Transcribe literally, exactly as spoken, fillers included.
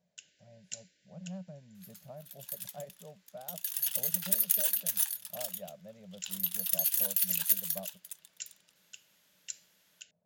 I was like, what happened? Did time fly by so fast? I wasn't paying attention. Uh, yeah, many of us, we drift off course, and then we think about